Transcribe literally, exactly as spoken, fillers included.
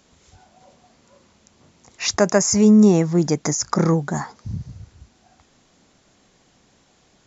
что то свиней выйдет из круга